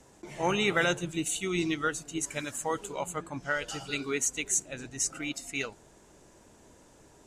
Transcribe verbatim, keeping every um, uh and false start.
Only relatively few universities can afford to offer comparative linguistics as a discrete field.